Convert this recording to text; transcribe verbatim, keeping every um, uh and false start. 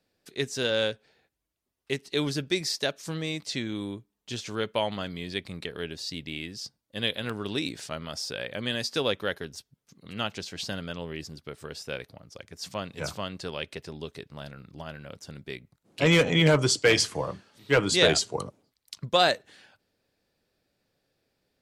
it's a it it was a big step for me to just rip all my music and get rid of C Ds, and a, and a relief, I must say. I mean, I still like records, not just for sentimental reasons, but for aesthetic ones. Like it's fun. It's yeah. fun to like get to look at liner liner notes in a big. And you and you have the space for them. You have the space yeah. for them. But